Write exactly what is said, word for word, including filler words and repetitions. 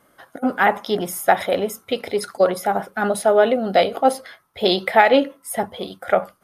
რომ ადგილის სახელის, ფიქრის, კორის ამოსავალი უნდა იყოს „ფეიქარი“, „საფეიქრო“.